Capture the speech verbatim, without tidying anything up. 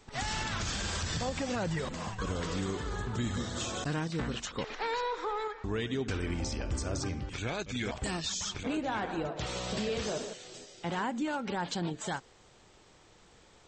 Balkan Radio, Radio Bihać, Radio Brčko, Radio Televizija Zazim, Radio Taš, Tri Radio, Prijedor, Radio Gračanica.